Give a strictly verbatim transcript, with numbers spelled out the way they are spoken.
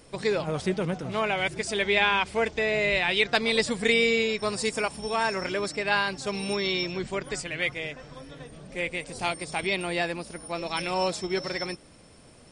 Cogido. A doscientos metros. No, la verdad es que se le veía fuerte. Ayer también le sufrí cuando se hizo la fuga. Los relevos que dan son muy, muy fuertes. Se le ve que, que, que, que, está, que está bien, ¿no? Ya demostró que cuando ganó subió prácticamente